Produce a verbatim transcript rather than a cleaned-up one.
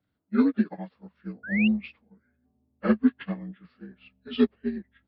You're the author of your own story. Every challenge you face is a page